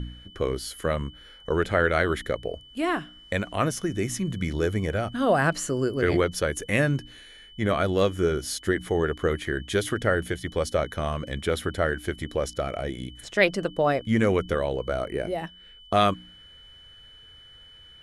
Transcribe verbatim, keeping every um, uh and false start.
posts from a retired Irish couple. Yeah. And honestly, they seem to be living it up. Oh, absolutely. Their websites. And, you know, I love the straightforward approach here. just retired fifty plus dot com and just retired fifty plus dot I E. Straight to the point. You know what they're all about, yeah. Yeah. Um,